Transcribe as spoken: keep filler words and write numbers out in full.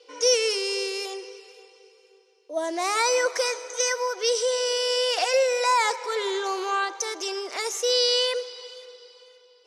الدين وما يكذب به إلا كل معتد أثيم